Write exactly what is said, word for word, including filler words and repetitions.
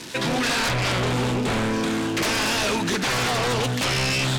pulang kau ke daun